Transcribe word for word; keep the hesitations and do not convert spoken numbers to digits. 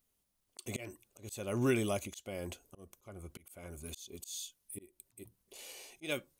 again, like I said, I really like Expand. I'm kind of a big fan of this. It's, it, it, you know,